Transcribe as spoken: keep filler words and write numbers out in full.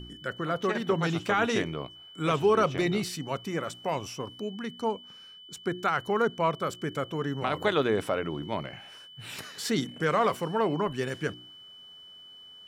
da quel lato certo, lì Domenicali lavora benissimo, attira sponsor, pubblico, spettacolo e porta spettatori nuovi. Ma quello deve fare lui, Mone. Sì, però la Formula uno viene più...